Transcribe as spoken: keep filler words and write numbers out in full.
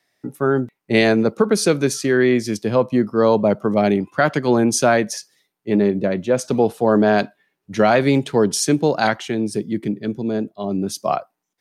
firm. And the purpose of this series is to help you grow by providing practical insights in a digestible format, driving towards simple actions that you can implement on the spot.